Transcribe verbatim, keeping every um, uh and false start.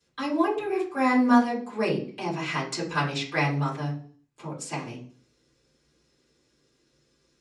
I wonder if Grandmother Great ever had to punish Grandmother, thought Sally.